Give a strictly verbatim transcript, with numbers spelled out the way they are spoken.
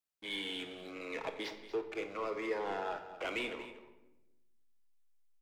y ha visto que no había camino.